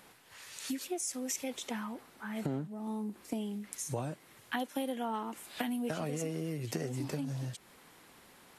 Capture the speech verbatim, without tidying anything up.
You get so sketched out by the hmm? wrong things. What? I played it off. Anyway, oh, yeah, yeah, yeah, you did. You did.